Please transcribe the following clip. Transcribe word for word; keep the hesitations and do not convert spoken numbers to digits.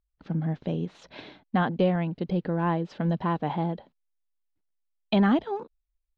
from her face, not daring to take her eyes from the path ahead. "And I don't